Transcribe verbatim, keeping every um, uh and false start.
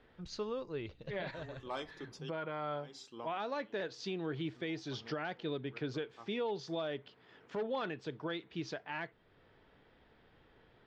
Absolutely. Yeah. I would like to take but uh, nice well, I like that scene where he faces Dracula because it feels like, for one, it's a great piece of act.